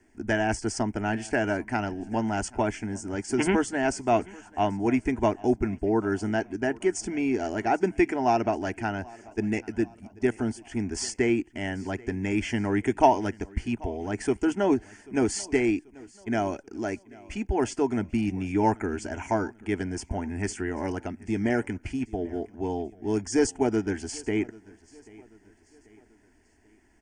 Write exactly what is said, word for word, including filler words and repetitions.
that asked us something. I just had a kind of one last question. Is like, so this mm-hmm. person asked about um, what do you think about open borders, and that that gets to me. Uh, like I've been thinking a lot about like kind of the na- the difference between the state and like the nation, or you could call it like the people. Like so, if there's no no state, you know, like people are still going to be New Yorkers at heart, given this point in history, or like um, the American people will will will exist whether there's a state.